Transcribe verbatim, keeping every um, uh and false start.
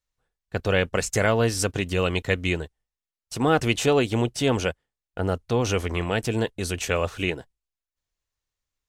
которая простиралась за пределами кабины. Тьма отвечала ему тем же, она тоже внимательно изучала Флина.